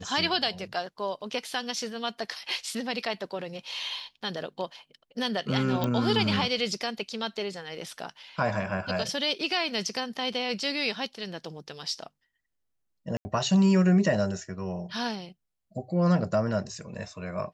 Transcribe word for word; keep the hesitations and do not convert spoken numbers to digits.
入り放題っていうか、こう、お客さんが静まったか、静まり返った頃に、なんだろう、こう、なんだろう、うあの、お風呂に入ーん。れる時間って決まってるじゃないですか。はいはいはいだからはい。それ以外の時間帯で従業員入ってるんだと思ってました。場所によるみたいなんですけど、はい。ここはなんかダメなんですよね、それが。